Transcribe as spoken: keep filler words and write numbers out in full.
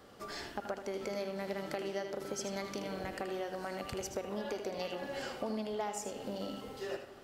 Aparte de tener una gran calidad profesional, tienen una calidad humana que les permite tener un, un enlace eh,